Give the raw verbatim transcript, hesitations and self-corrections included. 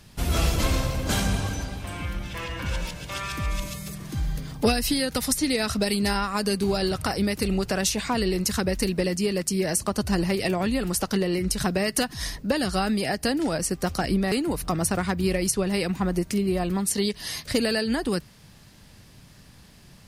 وفي تفاصيل أخبارنا، عدد القائمات المترشحة للانتخابات البلدية التي أسقطتها الهيئة العليا المستقلة للانتخابات بلغ مئة وستة قائمات، وفق ما صرح به رئيس الهيئة محمد التليلي المنصري خلال الندوة